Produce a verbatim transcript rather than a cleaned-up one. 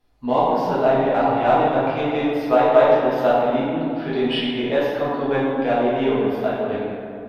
Morgen verleihen wir Ariane Rakete zwei weitere Satelliten für den G P S-Konkurrenten Galileo ins All bringen.